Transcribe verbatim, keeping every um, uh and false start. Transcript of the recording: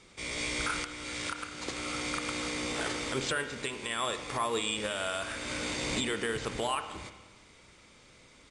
I'm starting to think now it probably uh, either there's a block